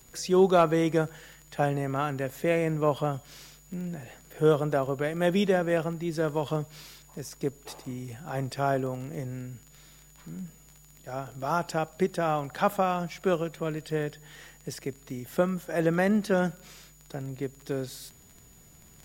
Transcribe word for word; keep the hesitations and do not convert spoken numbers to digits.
Yoga-Wege, Teilnehmer an der Ferienwoche hören darüber immer wieder während dieser Woche. Es gibt die Einteilung in ja, Vata, Pitta und Kapha Spiritualität. Es gibt die fünf Elemente. Dann gibt es